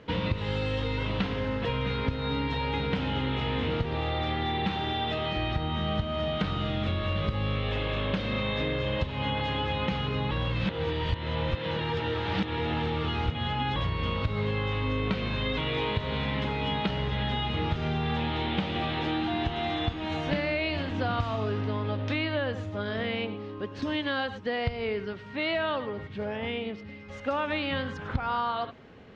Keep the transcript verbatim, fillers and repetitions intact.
Between us days are filled with dreams. Scorpions crawl